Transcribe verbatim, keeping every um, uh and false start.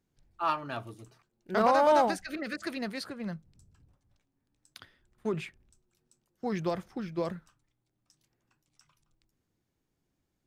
A, nu ne-a văzut. No. Ba da, ba da, vezi că vine, vezi că vine, vezi că vine. Fugi. Fugi doar, fugi doar.